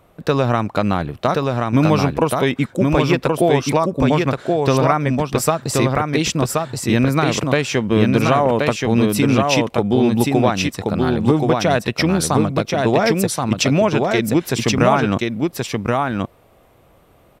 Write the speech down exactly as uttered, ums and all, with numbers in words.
телеграм-каналів, так? Телеграм ми можемо просто так? і купа є такого шлаку, можна в телеграмі підписатися, телеграмі підписатися. Я не знаю про те, щоб держава так повноцінно чітко було блокування цих каналів. Ви вбачаєте, чому саме так відбувається? І чи може таке відбутися, щоб реально